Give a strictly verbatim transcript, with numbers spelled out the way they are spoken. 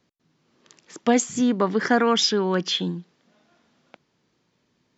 спасибо вы хороший очень